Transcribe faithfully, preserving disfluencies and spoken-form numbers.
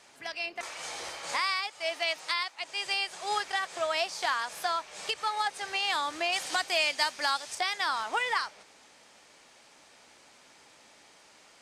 Hey, this is F and this is Ultra Croatia. So keep on watching me on Miss Matilda blog channel. Hold up!